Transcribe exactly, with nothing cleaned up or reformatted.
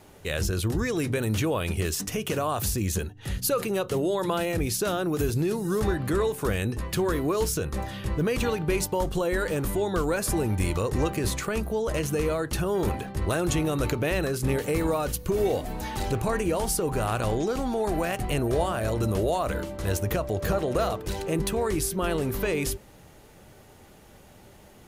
Diaz has really been enjoying his Take It Off season, soaking up the warm Miami sun with his new rumored girlfriend, Tori Wilson. The Major League Baseball player and former wrestling diva look as tranquil as they are toned, lounging on the cabanas near A-Rod's pool. The party also got a little more wet and wild in the water as the couple cuddled up and Tori's smiling face